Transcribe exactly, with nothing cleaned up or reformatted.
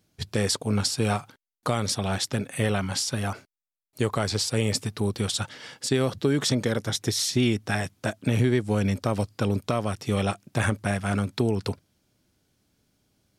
yhteiskunnassa ja kansalaisten elämässä ja jokaisessa instituutiossa. Se johtuu yksinkertaisesti siitä, että ne hyvinvoinnin tavoittelun tavat, joilla tähän päivään on tultu,